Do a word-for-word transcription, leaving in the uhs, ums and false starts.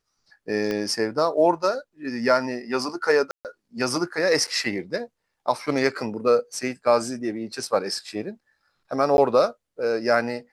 e, Sevda. Orada e, yani Yazılıkaya'da, Yazılıkaya Eskişehir'de. Afyon'a yakın, burada Seyit Gazi diye bir ilçesi var Eskişehir'in. Hemen orada e, yani